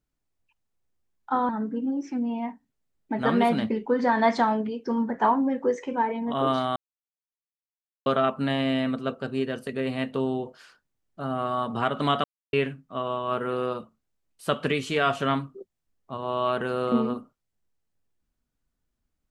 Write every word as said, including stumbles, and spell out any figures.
आ, नाम भी नहीं सुनी है। मतलब नाम नहीं मैं सुने? बिल्कुल जानना चाहूंगी, तुम बताओ मेरे को इसके बारे में कुछ। अ, और आपने मतलब कभी इधर से गए हैं तो अ, भारत माता मंदिर और सप्तऋषि आश्रम और हम्म।